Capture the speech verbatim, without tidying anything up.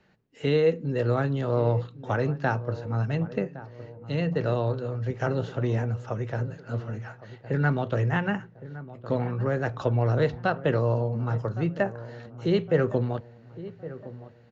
eh, de los años cuarenta aproximadamente, eh, de los don Ricardo Soriano, fabricante, no fabricante. Era una moto enana, con ruedas como la Vespa, pero más gordita, y, pero con motor